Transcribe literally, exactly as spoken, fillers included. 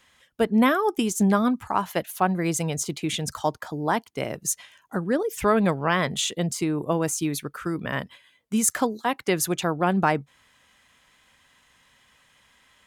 But now these nonprofit fundraising institutions called collectives are really throwing a wrench into O S U's recruitment. These collectives, which are run by